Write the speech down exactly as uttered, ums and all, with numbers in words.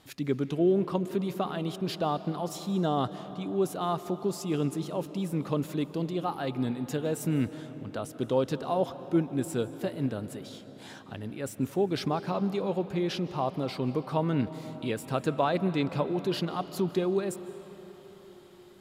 Künftige Bedrohung kommt für die Vereinigten Staaten aus China. Die U S A fokussieren sich auf diesen Konflikt und ihre eigenen Interessen. Und das bedeutet auch, Bündnisse verändern sich. Einen ersten Vorgeschmack haben die europäischen Partner schon bekommen. Erst hatte Biden den chaotischen Abzug der U S